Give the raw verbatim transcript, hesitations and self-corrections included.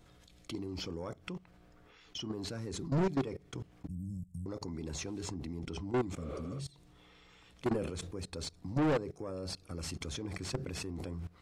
Tiene un solo acto. Su mensaje es muy directo, una combinación de sentimientos muy infantiles. Tiene respuestas muy adecuadas a las situaciones que se presentan